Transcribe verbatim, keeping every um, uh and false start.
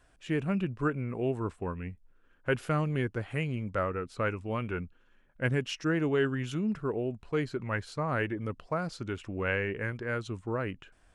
She had hunted Britain over for me, had found me at the hanging bout outside of London, and had straightway resumed her old place at my side in the placidest way and as of right.